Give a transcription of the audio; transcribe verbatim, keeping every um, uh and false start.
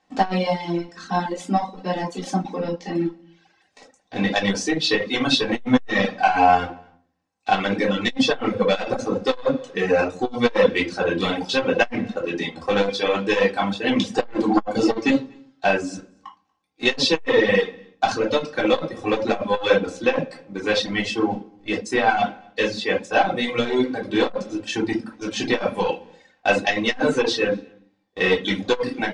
מתי ככה לסמוך ולהציל סמכויות? אני, אני אוסיף שעם השנים המנגנונים שלנו לקבלת החלטות הלכו והתחדדו, אני חושב עדיין מתחדדים, יכול להיות שעוד כמה שנים נסתכל דוגמה כזאת, אז יש החלטות קלות יכולות לעבור בסלק, בזה שמישהו יציע איזושהי הצעה, ואם לא יהיו התנגדויות זה פשוט, זה פשוט יעבור. אז העניין הזה של לבדוק התנגדויות,